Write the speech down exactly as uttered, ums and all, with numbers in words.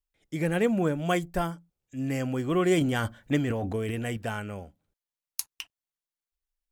igana rimwe maita nemwe iguru ria inya ni mirongo iri na ithano.